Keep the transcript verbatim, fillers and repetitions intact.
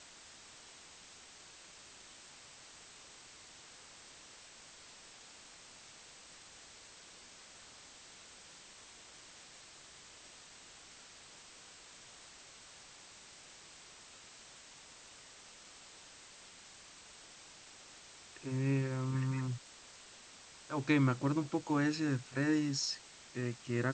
Em, ok, me acuerdo un poco ese de Freddy's, eh, que era